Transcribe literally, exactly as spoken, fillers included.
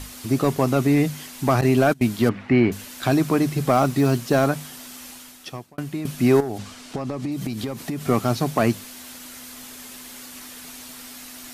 ଅଧିକ ପଦବୀ ବାହାରିଲା ବିଜ୍ଞପ୍ତି। ଖାଲି ପଡ଼ିଥିବା ଦୁଇ ହଜାର ଛପନଟି ପିଓ ପଦବୀ ବିଜ୍ଞପ୍ତି ପ୍ରକାଶ ପାଇ